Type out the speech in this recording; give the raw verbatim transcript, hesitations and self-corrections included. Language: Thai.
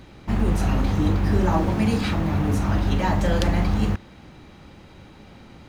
หยุดเสาร์อาทิตย์คือเราก็ไม่ได้ทำงานหยุดเสาร์อาทิตย์อะเจอกันอาทิตย์